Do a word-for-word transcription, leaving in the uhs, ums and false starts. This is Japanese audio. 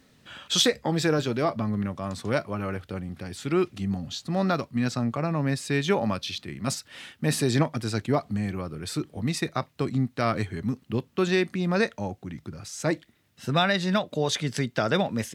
そしてお店ラジオでは番組の感想や我々ふたりに対する疑問質問など皆さんからのメッセージをお待ちしています。メッセージの宛先はメールアドレスお店アットインターエフエムドットジェーピー までお送りください。スマレジの公式ツイッターでもメッセ